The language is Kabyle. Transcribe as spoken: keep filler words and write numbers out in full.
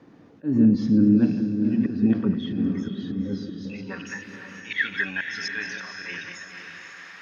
Azal nesnemmel irgazen iqeddcen deg tefsut-nsen, icudd-nnes s taqbaylit.